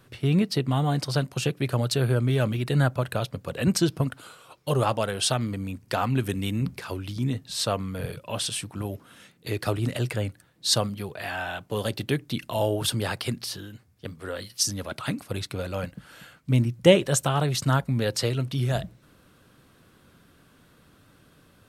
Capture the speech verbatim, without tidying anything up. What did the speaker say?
penge til et meget, meget interessant projekt, vi kommer til at høre mere om, ikke i den her podcast, men på et andet tidspunkt. Og du arbejder jo sammen med min gamle veninde, Karoline, som øh, også er psykolog, øh, Karoline Algren, som jo er både rigtig dygtig, og som jeg har kendt siden, jamen, siden jeg var dreng, for det ikke skal være løgn. Men i dag, der starter vi snakken med at tale om de her